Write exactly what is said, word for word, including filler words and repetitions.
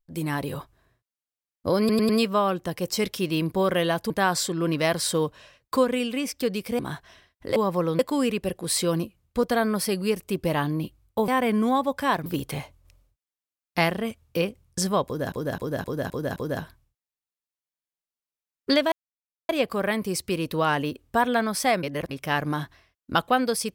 ordinario. Ogni volta che cerchi di imporre la tua volontà sull'universo, corri il rischio di creare la tua volontà, le cui ripercussioni potranno seguirti per anni o creare nuovo karma vite. R. E. Svoboda. Le varie correnti spirituali parlano sempre del karma, ma quando si